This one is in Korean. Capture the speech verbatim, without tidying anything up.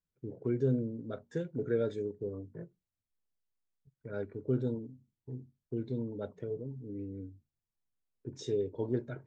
그 골든 마트 뭐 그래가지고 그, 아, 그 골든 골든 마테오름 음, 그치 거길 딱